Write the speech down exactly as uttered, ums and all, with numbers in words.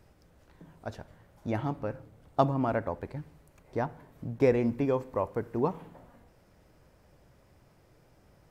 अच्छा, यहाँ पर अब हमारा टॉपिक है क्या, guarantee of profit to a